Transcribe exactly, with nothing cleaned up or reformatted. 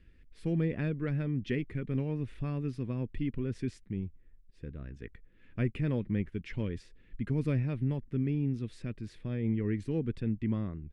So may Abraham, Jacob, and all the fathers of our people assist me, said Isaac. I cannot make the choice, because I have not the means of satisfying your exorbitant demand.